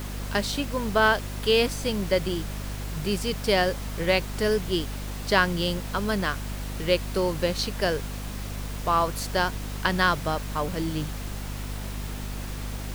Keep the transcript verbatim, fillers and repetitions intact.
ꯑꯁꯤꯒꯨꯝꯕ ꯀꯦꯁꯁꯤꯡꯗꯗꯤ ꯗꯤꯖꯤꯇꯦꯜ ꯔꯦꯛꯇꯜꯒꯤ ꯆꯥꯡꯌꯦꯡ ꯑꯃꯅ ꯔꯦꯛꯇꯣꯚꯦꯁꯤꯀꯜ ꯄꯥꯎꯆꯇ ꯑꯅꯥꯕ ꯐꯥꯎꯍꯜꯂꯤ꯫